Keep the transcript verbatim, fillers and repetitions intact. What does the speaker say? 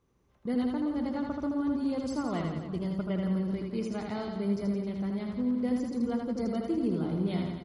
dan akan mengadakan pertemuan di Yerusalem dengan Perdana Menteri Israel Benjamin Netanyahu dan sejumlah pejabat tinggi lainnya.